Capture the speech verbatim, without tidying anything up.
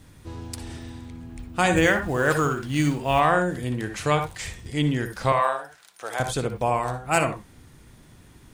Hi there, wherever you are, in your truck, in your car, perhaps at a bar, I don't know.